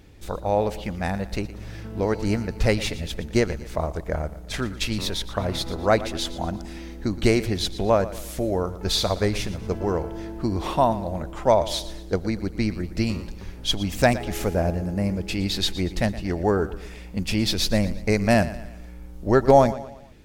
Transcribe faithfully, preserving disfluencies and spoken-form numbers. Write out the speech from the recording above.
for all of humanity. Lord, the invitation has been given, Father God, through Jesus Christ, the righteous one, who gave his blood for the salvation of the world, who hung on a cross that we would be redeemed. So we thank you for that in the name of Jesus. We attend to your word. In Jesus' name, amen. We're going